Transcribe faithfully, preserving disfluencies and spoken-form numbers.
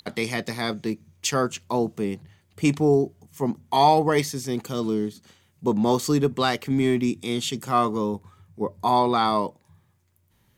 They had to have the church open. People from all races and colors, but mostly the black community in Chicago, were all out